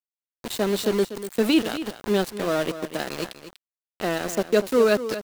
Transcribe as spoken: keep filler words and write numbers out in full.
känner sig lite förvirrad, om jag ska vara riktigt ärlig. Så att jag tror att